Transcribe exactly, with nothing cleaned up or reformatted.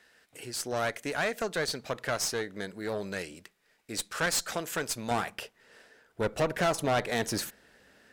He's like, the A F L Jason podcast segment we all need is Press Conference Mike, where Podcast Mike answers...